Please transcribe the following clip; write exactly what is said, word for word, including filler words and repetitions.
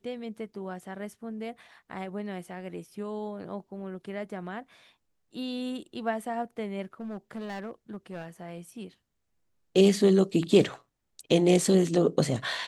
evidentemente tú vas a responder a, bueno, a esa agresión o como lo quieras llamar y, y vas a tener como claro lo que vas a decir. Eso es lo que quiero. En eso es lo, o sea,